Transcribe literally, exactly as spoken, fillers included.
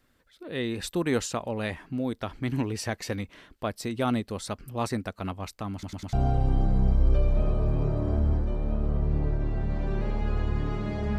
Ei studiossa ole muita minun lisäkseni, paitsi Jani tuossa lasin takana vastaamassa.